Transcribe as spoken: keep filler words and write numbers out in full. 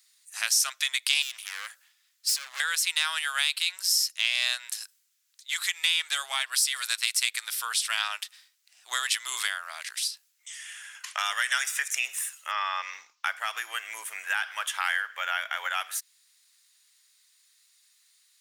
has something to gain here. So where is he now in your rankings? And you can name their wide receiver that they take in the first round. Where would you move Aaron Rodgers? Uh, right now he's fifteenth. Um, I probably wouldn't move him that much higher, but I, I would obviously